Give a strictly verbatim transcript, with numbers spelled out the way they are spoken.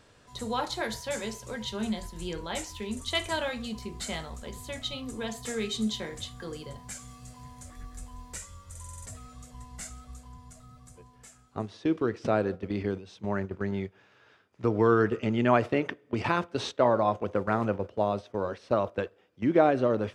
To watch our service or join us via live stream, check out our YouTube channel by searching Restoration Church Goleta. I'm super excited to be here this morning to bring you the word. And you know, I think we have to start off with a round of applause for ourselves that you guys are the